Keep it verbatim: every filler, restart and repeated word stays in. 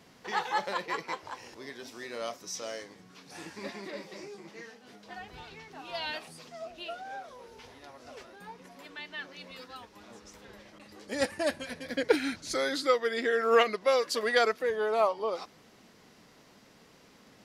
We could just read it off the sign. Can I put your dog? Yes. He, he might not leave you alone once it's through. So there's nobody here to run the boat, so we got to figure it out. Look.